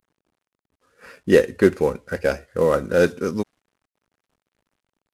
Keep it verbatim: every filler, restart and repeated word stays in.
Yeah, good point. Okay, all right. Uh,